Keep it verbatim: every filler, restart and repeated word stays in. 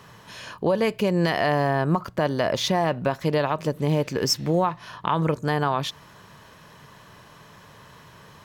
ولكن مقتل شاب خلال عطلة نهاية الأسبوع عمره اثنين وعشرين